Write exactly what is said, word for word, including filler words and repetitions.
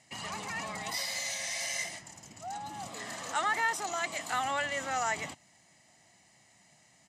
Oh my gosh, I like it. I don't know what it is, but I like it.